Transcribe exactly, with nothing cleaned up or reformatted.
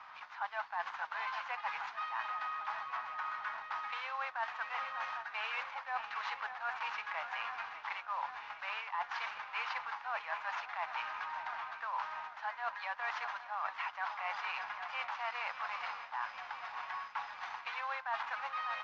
저녁 방송을 시작하겠습니다. 비오의 방송은 매일 새벽 두 시부터 세 시까지, 그리고 매일 아침 네 시부터 여섯 시까지, 또 저녁 여덟 시부터 자정까지 세 차례 보내드립니다. 비오의 방송은